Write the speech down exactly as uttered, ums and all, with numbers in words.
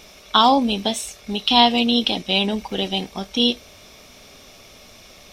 އައު މިބަސް މިކައިވެނީގައި ބޭނުން ކުރެވެން އޮތީ